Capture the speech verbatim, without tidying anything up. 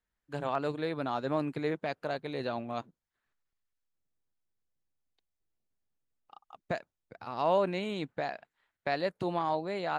घर वालों के लिए भी बना दे, मैं उनके लिए भी पैक करा के ले जाऊंगा। पे, आओ नहीं पे, पहले तुम आओगे या